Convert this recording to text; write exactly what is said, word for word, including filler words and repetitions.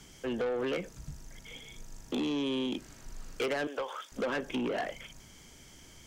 el doble, y eran dos, dos actividades.